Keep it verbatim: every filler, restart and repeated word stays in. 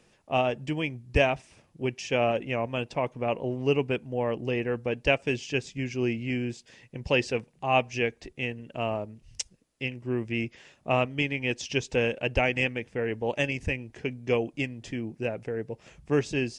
uh, doing def, which uh, you know I'm going to talk about a little bit more later. But def is just usually used in place of object in um, in Groovy, uh, meaning it's just a, a dynamic variable. Anything could go into that variable, versus